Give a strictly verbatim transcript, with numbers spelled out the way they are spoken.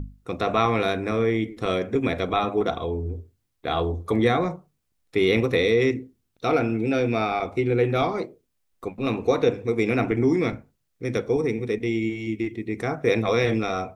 Còn Tà Bao là nơi thờ Đức Mẹ Tà Bao của đạo đạo Công giáo á, thì em có thể, đó là những nơi mà khi lên lên đó ấy, cũng là một quá trình, bởi vì nó nằm trên núi mà, nên Tà Cú thì em có thể đi đi đi, đi cáp. Thì anh hỏi em là